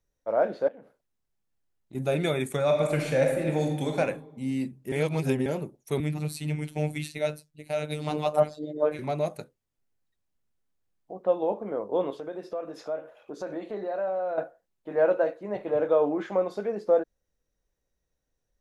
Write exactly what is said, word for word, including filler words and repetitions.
Caralho, sério? E daí, meu, ele foi lá pra MasterChef, ele voltou, cara, e ele ganhou terminando, foi muito patrocínio, muito convite, tá ligado? E o cara ganhou uma nota, Ah, meu. sim, Ganhou lógico. uma nota. Pô, tá louco, meu. Ô, não sabia da história desse cara. Eu sabia que ele era, que ele era daqui, né? Que ele era gaúcho, mas não sabia da história.